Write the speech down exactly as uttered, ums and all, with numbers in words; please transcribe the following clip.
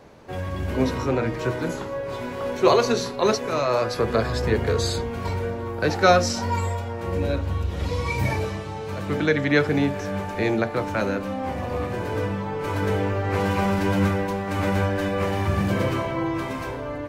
Kom ons gaan na die trip toe. So alles is alles kaas wat weggesteek is. Yskas. Ek hoop julle die video geniet en lekker dag verder.